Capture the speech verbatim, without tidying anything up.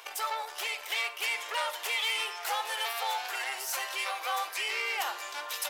Ton qui crie, qui pleure, qui rit, comme ne font plus ceux qui ont grandi.